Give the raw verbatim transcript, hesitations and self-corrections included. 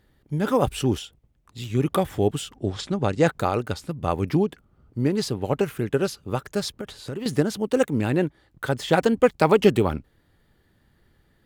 مےٚ گوٚو افسوس ز یوریکا فوربس اوس نہٕ واریاہ کال گژھنہٕ باوجود میٲنس واٹر فلٹرس وقتس پیٹھ سروس دنس متعلق میانین خدشاتن پیٹھ توجہ دوان۔